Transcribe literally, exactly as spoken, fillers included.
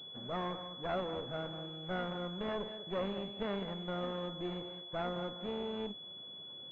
জাহান্নামের গেইটে নবী তাকিয়ে